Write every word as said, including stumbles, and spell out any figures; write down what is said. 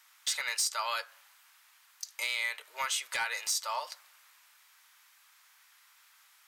I'm just going to install it. And once you've got it installed,